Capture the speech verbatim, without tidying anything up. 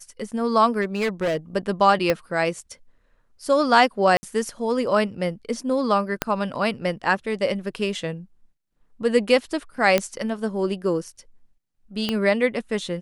is no longer mere bread, but the body of Christ. So likewise, this holy ointment is no longer common ointment after the invocation, but the gift of Christ and of the Holy Ghost, being rendered efficient